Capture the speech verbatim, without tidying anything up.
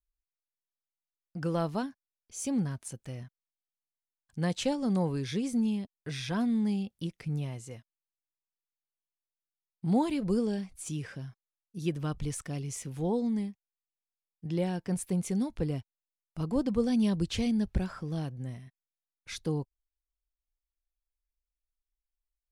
Глава семнадцатая. Начало новой жизни Жанны и князя. Море было тихо, едва плескались волны. Для Константинополя погода была необычайно прохладная, что